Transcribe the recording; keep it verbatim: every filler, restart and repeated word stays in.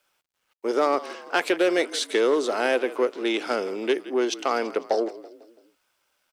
With our academic skills adequately honed, it was time to bolt